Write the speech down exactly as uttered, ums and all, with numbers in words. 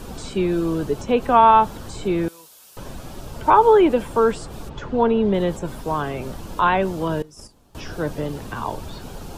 to the takeoff to probably the first twenty minutes of flying, I was tripping out.